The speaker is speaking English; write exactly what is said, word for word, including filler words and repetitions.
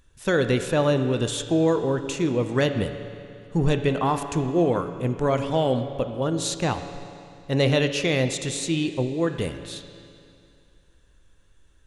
Third, they fell in with a score or two of redmen, who had been off to war and brought home but one scalp, and they had a chance to see a war dance.